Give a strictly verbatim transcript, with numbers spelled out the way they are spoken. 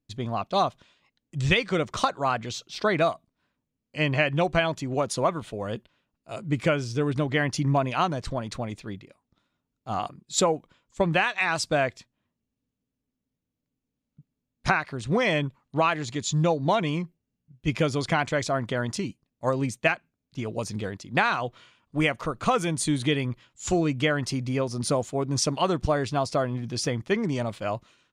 he's being lopped off. They could have cut Rodgers straight up and had no penalty whatsoever for it uh, because there was no guaranteed money on that twenty twenty-three deal. Um, so from that aspect, Packers win. Rodgers gets no money because those contracts aren't guaranteed, or at least that deal wasn't guaranteed. Now we have Kirk Cousins who's getting fully guaranteed deals and so forth, and some other players now starting to do the same thing in the N F L.